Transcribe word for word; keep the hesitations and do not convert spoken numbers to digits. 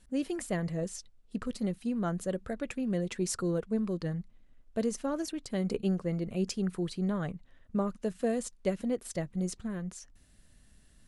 Leaving Sandhurst, he put in a few months at a preparatory military school at Wimbledon, but his father's return to England in eighteen forty-nine marked the first definite step in his plans.